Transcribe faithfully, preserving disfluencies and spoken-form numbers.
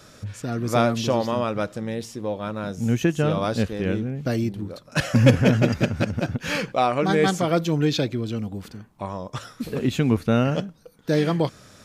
سر بزنم. و شام هم البته مرسی واقعا از نوش جان، خیلی بعید بود. به هر حال من, من فقط جمله شکیبا جانو گفتم. آها ایشون گفتن دقیقاً با